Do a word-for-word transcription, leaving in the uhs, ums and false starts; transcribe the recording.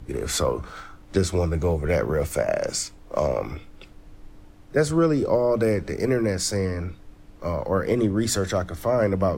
Yeah, so just wanted to go over that real fast. Um, that's really all that the internet's saying, uh, or any research I could find about